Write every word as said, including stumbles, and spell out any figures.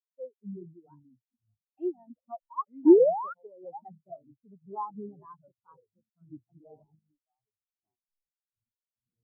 individuality, and how outside the portfolio has been to the broadening of asset classes and data.